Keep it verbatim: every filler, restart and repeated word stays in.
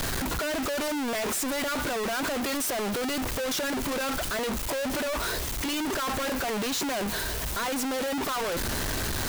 उपकार करून मैक्सविडा प्रौढां खातीर संतुलित पोषण पूरक आनी कोपरो क्लीन कापड कंडिशनर आयज मेरेन पावय.